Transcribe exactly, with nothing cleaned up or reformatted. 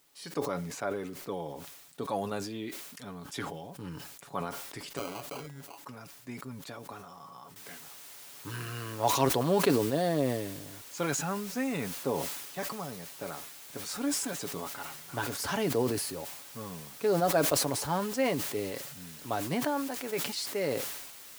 市とかにされるととか同じあの地方、うん、とかなってきたら仲良くなっていくんちゃうかなみたいな。うーん、分かると思うけどね。それがさんぜんえんとひゃくまんやったらでもそれすらちょっと分からんな。まあけどされどうですよ、うん、けどなんかやっぱそのさんぜんえんって、うん、まあ値段だけで決して